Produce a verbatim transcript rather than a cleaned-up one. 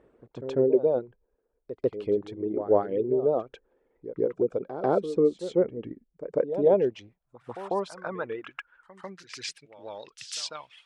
and turned again. It came to me why I knew not, yet with an absolute certainty that the energy of the force emanated from the distant wall itself.